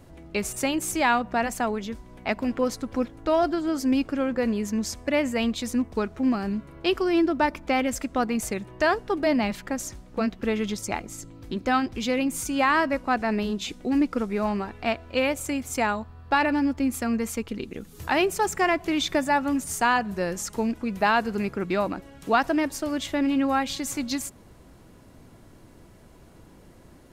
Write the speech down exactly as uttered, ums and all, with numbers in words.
essencial para a saúde, é composto por todos os micro-organismos presentes no corpo humano, incluindo bactérias que podem ser tanto benéficas quanto prejudiciais. Então, gerenciar adequadamente o microbioma é essencial para a manutenção desse equilíbrio. Além de suas características avançadas com o cuidado do microbioma, o Atomy Absolute Feminine Wash se destaca